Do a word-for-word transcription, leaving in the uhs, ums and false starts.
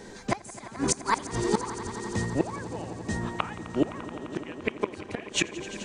That sounds like Warble. I'm Warble to get people's attention.